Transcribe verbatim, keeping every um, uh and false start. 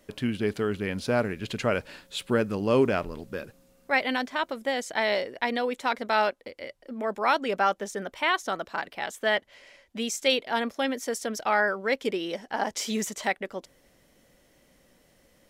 Tuesday, Thursday, and Saturday, just to try to spread the load out a little bit. Right. And on top of this, I, I know we've talked about more broadly about this in the past on the podcast, that the state unemployment systems are rickety, uh, to use a technical term.